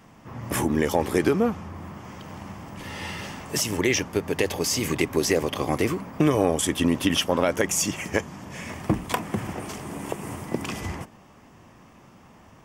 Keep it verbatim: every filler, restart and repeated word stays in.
Vous me les rendrez demain. Si vous voulez, je peux peut-être aussi vous déposer à votre rendez-vous. Non, c'est inutile, je prendrai un taxi.